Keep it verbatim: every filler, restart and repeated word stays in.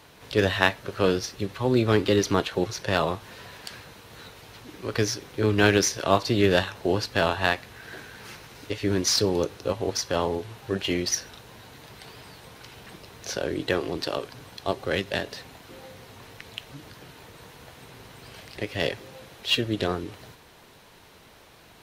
do the hack, because you probably won't get as much horsepower, because you'll notice after you do the horsepower hack, if you install it, the horsepower will reduce, so you don't want to up upgrade that. Okay, should be done.